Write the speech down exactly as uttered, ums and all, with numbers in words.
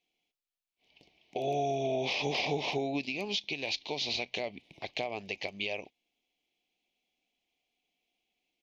Oh, oh, oh, oh, digamos que las cosas acá acaban de cambiar